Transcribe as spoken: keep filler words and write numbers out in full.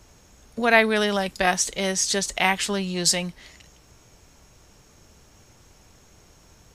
what I really like best is just actually using